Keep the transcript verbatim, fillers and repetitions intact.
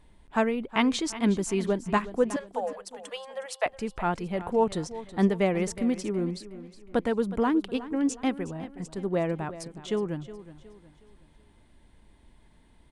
Hurried, anxious embassies went backwards and forwards between the respective party headquarters and the various committee rooms, but there was blank ignorance everywhere as to the whereabouts of the children.